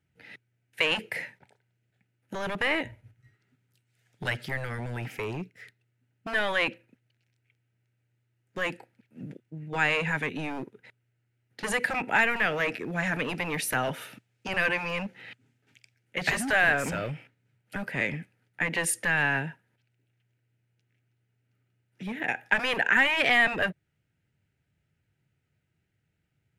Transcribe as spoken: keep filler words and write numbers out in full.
fake a little bit. Like you're normally fake? No, like, like, why haven't you, does it come, I don't know, like, why haven't you been yourself? You know what I mean? It's just, I don't um, think so. Okay. I just, uh, yeah. I mean, I am a